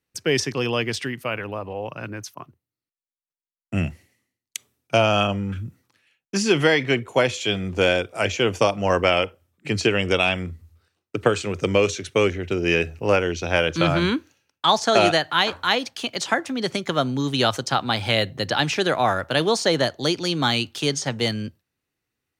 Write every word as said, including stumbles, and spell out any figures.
It's basically like a Street Fighter level, and it's fun. Mm. Um, this is a very good question that I should have thought more about, considering that I'm the person with the most exposure to the letters ahead of time. Mm-hmm. I'll tell uh, you that I, I can't, it's hard for me to think of a movie off the top of my head that I'm sure there are, but I will say that lately my kids have been